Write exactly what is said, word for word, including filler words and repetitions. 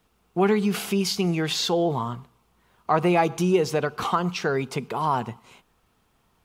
What are you feasting your soul on? Are they ideas that are contrary to God?